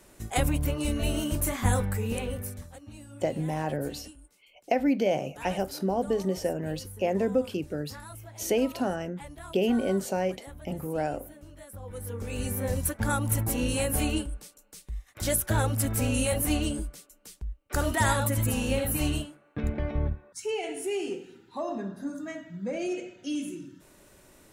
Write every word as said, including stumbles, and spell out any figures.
Everything you need to help create a new that matters. Every day, I help small business owners and their bookkeepers save time, gain insight, and grow. There's always a reason to come to T N Z. Just come to T N Z. Come down to T N Z. T N Z, home improvement made easy.